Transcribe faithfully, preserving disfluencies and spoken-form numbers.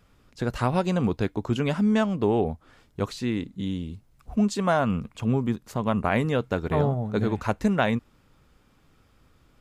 제가 다 확인은 못했고 그중에 한 명도 역시 이 홍지만 정무비서관 라인이었다 그래요. 어, 그러니까 네. 결국 같은 라인